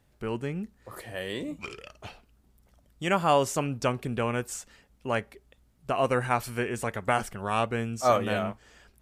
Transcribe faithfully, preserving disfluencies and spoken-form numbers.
building. Okay. You know how some Dunkin' Donuts, like, the other half of it is like a Baskin Robbins. Oh, and yeah. Then